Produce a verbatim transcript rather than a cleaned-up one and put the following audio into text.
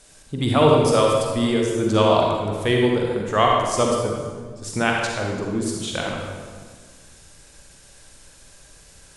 He beheld himself to be as the dog in the fable that had dropped the substance to snatch at a delusive shadow.